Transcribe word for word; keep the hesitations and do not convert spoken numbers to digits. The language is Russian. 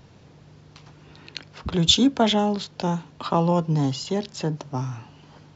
включи пожалуйста холодное сердце два